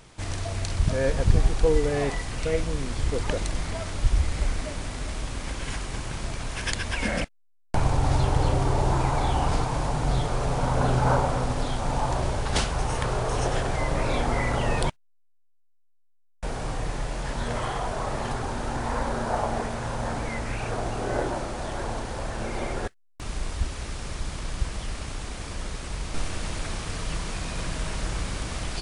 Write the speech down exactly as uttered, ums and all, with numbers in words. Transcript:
Uh, a physical uh, training instructor.